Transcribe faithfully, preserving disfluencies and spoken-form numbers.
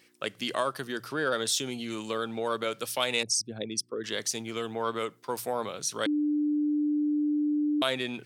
like the arc of your career, I'm assuming you learn more about the finances behind these projects and you learn more about pro formas, right? Find in